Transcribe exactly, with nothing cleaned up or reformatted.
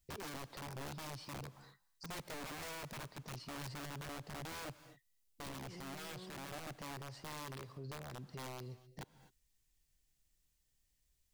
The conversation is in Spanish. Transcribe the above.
y lo estamos diciendo, no te hago nada para que te sigas en el baño también, y dice, no, solo manténgase lejos de, de